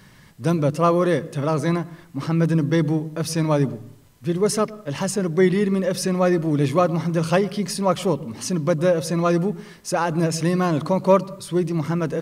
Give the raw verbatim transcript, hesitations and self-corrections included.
دنبا تراوري تفرغزينا محمد بيبو أفسين واديبو في الوسط الحسن بيلير من أفسين واديبو لجواد محمد الخي كينغسون واكشوط محسن بدا أفسين واديبو ساعدنا سليمان الكونكورد سويدي محمد